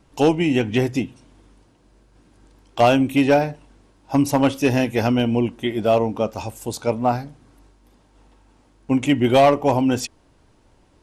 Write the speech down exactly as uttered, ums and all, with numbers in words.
कौमी यकजहती कायम की जाए। हम समझते हैं कि हमें मुल्क के इदारों का तहफ़्फ़ुज़ करना है, उनकी बिगाड़ को हमने